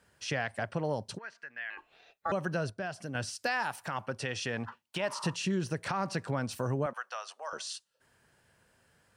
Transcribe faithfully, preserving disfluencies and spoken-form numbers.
check. I put a little twist in there. Whoever does best in a staff competition gets to choose the consequence for whoever does worse.